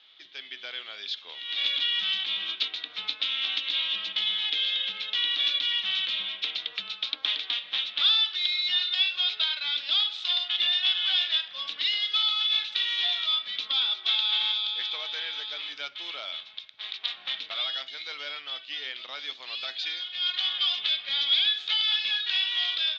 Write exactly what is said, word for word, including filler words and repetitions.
Te invitaré a una disco. Esto va a tener de candidatura para la canción del verano aquí en Radio Fonotaxi